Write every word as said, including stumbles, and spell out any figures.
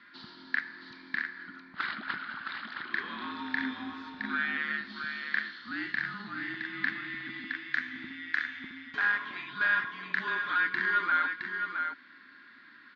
I can't love you, my girl, my girl.